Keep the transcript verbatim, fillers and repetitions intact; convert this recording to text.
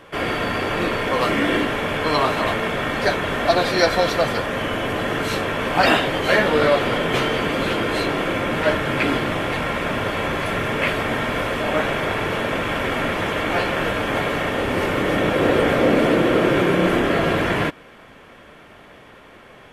分かりました。じゃあ私がそうします。はい、ありがとうございます。はい